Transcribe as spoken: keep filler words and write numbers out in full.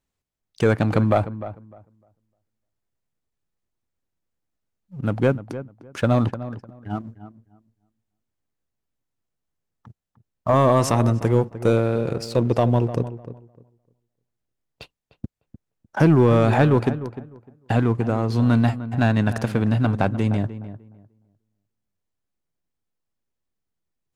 كده كام كام بقى؟ انا بجد مش انا ولا يا عم. اه اه صح، ده انت جاوبت آه، السؤال بتاع مالطا ده. حلو حلو كده. حلو كده، اظن ان احنا يعني نكتفي بان احنا متعدين يعني.